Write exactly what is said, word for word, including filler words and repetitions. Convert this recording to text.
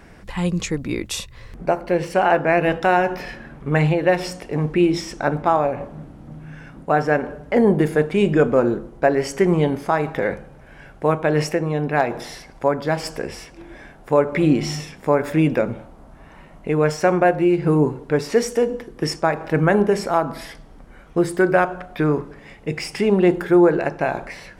paying tribute. Doctor Saeb Erekat, may he rest in peace and power, was an indefatigable Palestinian fighter for Palestinian rights, for justice, for peace, for freedom. He was somebody who persisted despite tremendous odds, who stood up to extremely cruel attacks.